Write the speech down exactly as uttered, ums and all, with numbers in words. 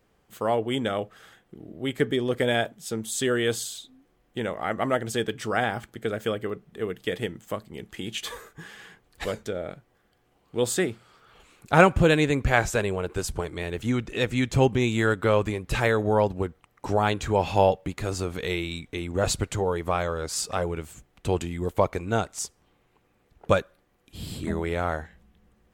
for all we know, we could be looking at some serious, you know, I'm, I'm not going to say the draft because I feel like it would it would get him fucking impeached. But uh, we'll see. I don't put anything past anyone at this point, man. If you if you told me a year ago the entire world would grind to a halt because of a, a respiratory virus, I would have told you you were fucking nuts. But here we are.